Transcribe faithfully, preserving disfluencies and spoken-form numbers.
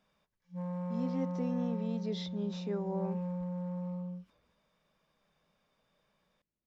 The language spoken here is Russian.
Или ты не видишь ничего?